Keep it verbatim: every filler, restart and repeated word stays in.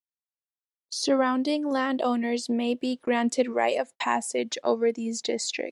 Surrounding landowners may be granted right of passage over these districts.